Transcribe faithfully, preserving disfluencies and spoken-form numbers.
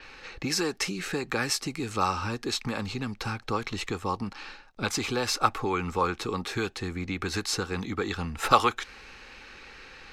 Diese tiefe geistige Wahrheit ist mir an jenem Tag deutlich geworden, als ich Les abholen wollte und hörte, wie die Besitzerin über ihren verrückten